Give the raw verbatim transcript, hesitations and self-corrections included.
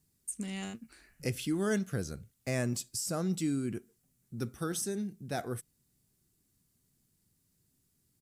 Man. If you were in prison and some dude, the person that ref-